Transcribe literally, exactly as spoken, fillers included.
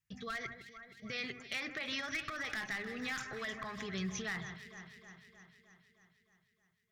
habitual del El Periódico de Cataluña o El Confidencial.